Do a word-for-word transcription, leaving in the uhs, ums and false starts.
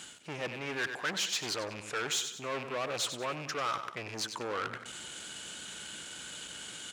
He had neither quenched his own thirst, nor brought us one drop in his gourd.